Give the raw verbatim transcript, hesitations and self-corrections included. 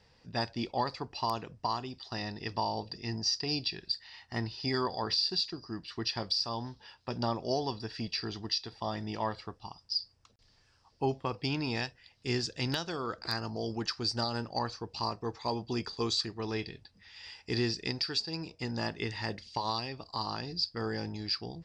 that the arthropod body plan evolved in stages, and here are sister groups which have some but not all of the features which define the arthropods. Opabenia is another animal which was not an arthropod but probably closely related. It is interesting in that it had five eyes, very unusual.